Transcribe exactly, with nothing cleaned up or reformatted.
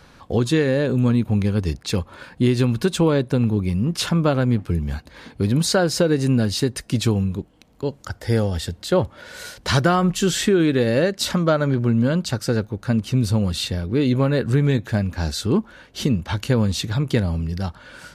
어제 음원이 공개가 됐죠. 예전부터 좋아했던 곡인 찬바람이 불면. 요즘 쌀쌀해진 날씨에 듣기 좋은 곡 것 같아요 하셨죠. 다다음 주 수요일에 찬바람이 불면 작사 작곡한 김성호 씨하고요. 이번에 리메이크한 가수 흰 박혜원 씨가 함께 나옵니다.